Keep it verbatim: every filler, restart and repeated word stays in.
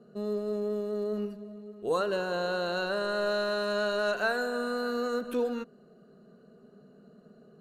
ولا أنتم